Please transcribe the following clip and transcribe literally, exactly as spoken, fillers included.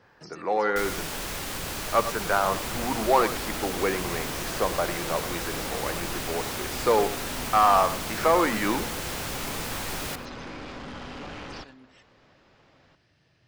and the lawyers and ups and downs, who would want to keep a wedding ring to somebody you're not with anymore and you're divorced with. So um, if I were you,